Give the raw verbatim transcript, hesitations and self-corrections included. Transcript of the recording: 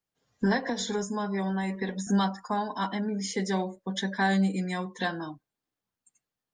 Lekarz rozmawiał najpierw z matką, a Emil siedział w poczekalni i miał tremę.